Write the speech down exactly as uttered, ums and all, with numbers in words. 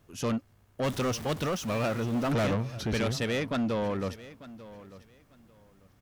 son otros, otros, valga la redundancia, claro, sí, pero sí. se ve cuando los